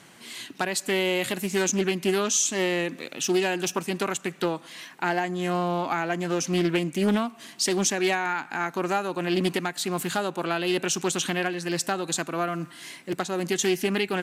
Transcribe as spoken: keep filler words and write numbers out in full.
Para este ejercicio dos mil veintidós, eh, subida del dos por ciento respecto al año, al año dos mil veintiuno, según se había acordado con el límite máximo fijado por la Ley de Presupuestos Generales del Estado que se aprobaron el pasado veintiocho de diciembre y con el